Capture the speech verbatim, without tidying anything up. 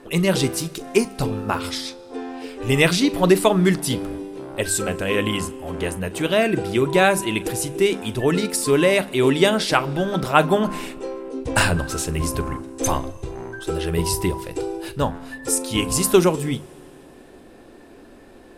énergétique est en marche. L'énergie prend des formes multiples. Elle se matérialise en gaz naturel, biogaz, électricité, hydraulique, solaire, éolien, charbon, dragon... Ah non, ça, ça n'existe plus. Enfin, ça n'a jamais existé en fait. Non, ce qui existe aujourd'hui...